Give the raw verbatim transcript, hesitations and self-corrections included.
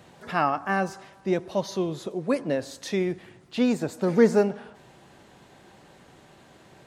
power as the apostles' witness to Jesus, the risen